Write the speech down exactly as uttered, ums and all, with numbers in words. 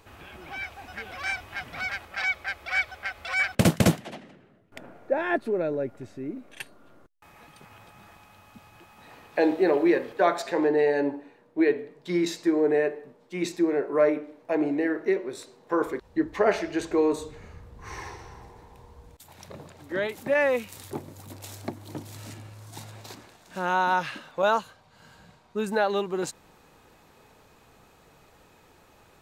That's what I like to see. And, you know, we had ducks coming in. We had geese doing it. Geese doing it right. I mean, there it was perfect. Your pressure just goes. Great day. Uh, well, losing that little bit of